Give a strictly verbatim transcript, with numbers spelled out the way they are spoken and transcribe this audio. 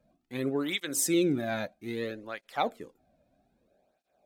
And we're even seeing that in like calculus.